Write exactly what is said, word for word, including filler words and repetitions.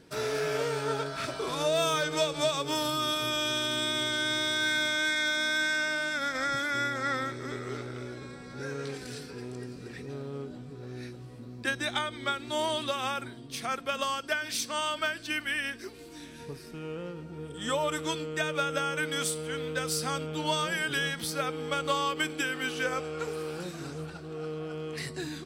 Vay babamın. Dedi emme ne olar Kerbela'den Şam'a gibi yorgun develerin üstünde sen dua eleyip sen ben amin demeyeceğim.